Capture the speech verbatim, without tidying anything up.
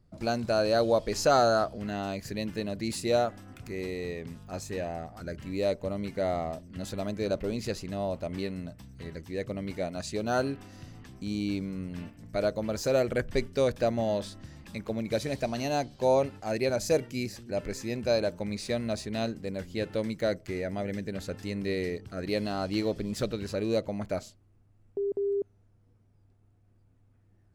Planta de agua pesada, una excelente noticia que hace a, a la actividad económica no solamente de la provincia, sino también eh, la actividad económica nacional. Y mmm, para conversar al respecto estamos en comunicación esta mañana con Adriana Serkis, la presidenta de la Comisión Nacional de Energía Atómica, que amablemente nos atiende. Adriana, Diego Penizzotto te saluda, ¿cómo estás?